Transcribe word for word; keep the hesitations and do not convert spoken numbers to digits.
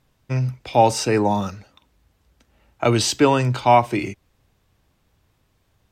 Paul Celan. I was spilling coffee.